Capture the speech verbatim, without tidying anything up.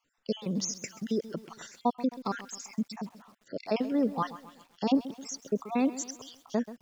aims to be a performing arts center for everyone and its program speaker